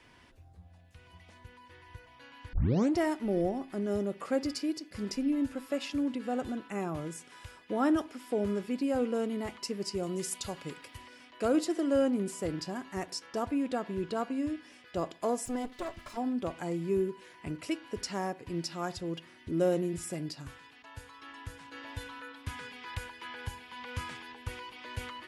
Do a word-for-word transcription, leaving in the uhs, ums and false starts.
Find out more and earn accredited continuing professional development hours. Why not perform the video learning activity on this topic? Go to the Learning Centre at w w w dot ausmed dot com dot a u and click the tab entitled Learning Centre.